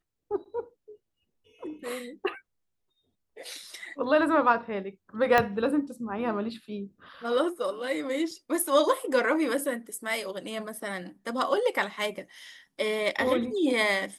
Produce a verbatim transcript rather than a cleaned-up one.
والله لازم ابعتها لك بجد، لازم تسمعيها، ماليش فيه. خلاص والله ماشي، بس والله جربي مثلا تسمعي اغنيه مثلا. طب هقول لك على حاجه، آه، قولي. اغاني آه،